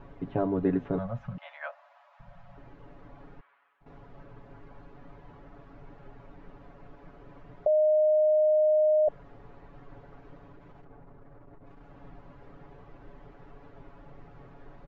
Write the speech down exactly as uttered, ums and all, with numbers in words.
Zeka modeli sana nasıl geliyor?